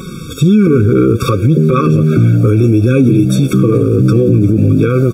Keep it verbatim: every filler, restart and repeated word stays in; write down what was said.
euh, traduite par euh, les médailles et les titres euh, tant au niveau mondial